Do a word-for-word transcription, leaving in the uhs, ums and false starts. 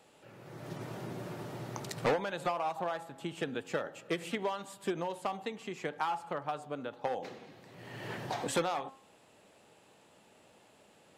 A woman is not authorized to teach in the church. If she wants to know something, she should ask her husband at home. So now,